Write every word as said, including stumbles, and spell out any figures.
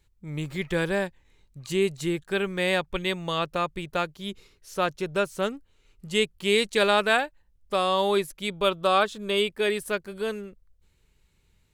मिगी डर ऐ जे जेकर में अपने माता-पिता गी सच्च दस्सङ जे केह् चला दा ऐ, तां ओह् इसगी बर्दाश्त नेईं करी सकङन।